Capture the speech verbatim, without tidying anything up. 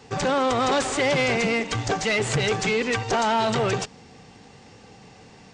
तो से जैसे गिरता हो